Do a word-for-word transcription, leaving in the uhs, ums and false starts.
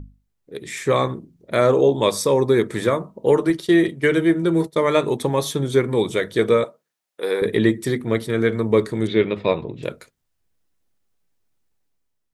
E, Şu an eğer olmazsa orada yapacağım. Oradaki görevim de muhtemelen otomasyon üzerine olacak ya da e, elektrik makinelerinin bakımı üzerine falan olacak.